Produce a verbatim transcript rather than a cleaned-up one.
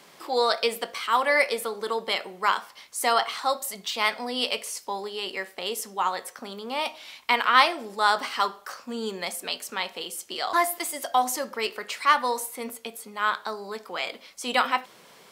Cool is the powder is a little bit rough, so it helps gently exfoliate your face while it's cleaning it, and I love how clean this makes my face feel. Plus, this is also great for travel since it's not a liquid, so you don't have to